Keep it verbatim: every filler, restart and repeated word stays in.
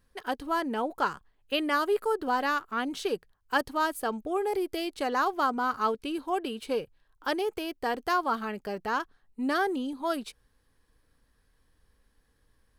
અથવા નૌકા એ નાવિકો દ્વારા આંશિક અથવા સંપૂર્ણ રીતે ચલાવવામાં આવતી હોડી છે અને તે તરતા વહાણ કરતાં નાની હોય છે.